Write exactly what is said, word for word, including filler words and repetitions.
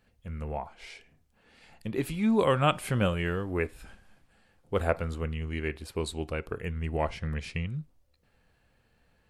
in the wash. And if you are not familiar with what happens when you leave a disposable diaper in the washing machine,